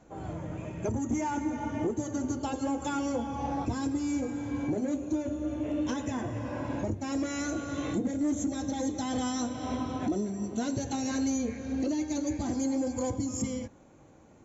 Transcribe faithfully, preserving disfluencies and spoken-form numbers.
Kemudian untuk tuntutan lokal kami menuntut agar pertama Gubernur Sumatera Utara menandatangani kenaikan upah minimum provinsi.